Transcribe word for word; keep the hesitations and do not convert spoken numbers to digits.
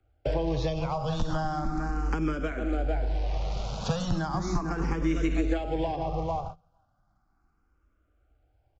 فوزا عظيما. أما بعد فإن أصدق الحديث كتاب الله